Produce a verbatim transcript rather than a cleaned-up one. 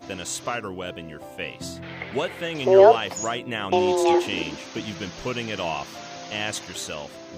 than a spider web in your face. What thing in your life right now needs to change, but you've been putting it off? Ask yourself,